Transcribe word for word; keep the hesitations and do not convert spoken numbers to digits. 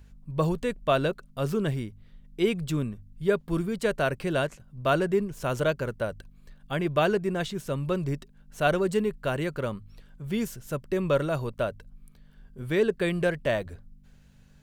बहुतेक पालक अजूनही एक जून या पूर्वीच्या तारखेलाच बालदिन साजरा करतात आणि बालदिनाशी संबंधित सार्वजनिक कार्यक्रम वीस सप्टेंबरला होतात. वेलकइंडरटॅग